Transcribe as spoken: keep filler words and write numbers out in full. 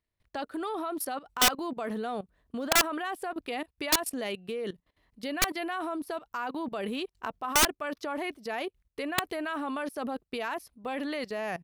तखनो हमसब आगू बढ़लहुँ मुदा हमरासभकेँ प्यास लागि गेल, जेना जेना हमसब आगू बढ़ी आ पहाड़ पर चढ़ैत जाई तेना तेना हमरसभक प्यास बढ़ले जाय।